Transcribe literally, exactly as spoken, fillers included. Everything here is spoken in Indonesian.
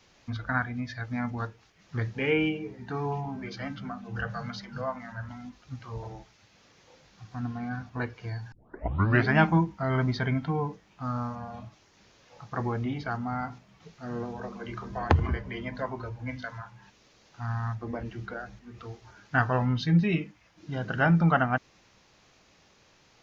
Misalkan hari ini setnya buat Black Day, itu biasanya cuma beberapa mesin doang yang memang untuk apa namanya lag ya. Biasanya aku uh, lebih sering itu uh, upper body sama uh, lower body compound. Jadi Black Day-nya itu aku gabungin sama uh, beban juga gitu. Nah kalau mesin sih ya tergantung, kadang-kadang